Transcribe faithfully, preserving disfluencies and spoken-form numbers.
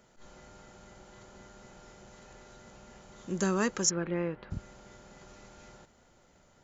давай позволяют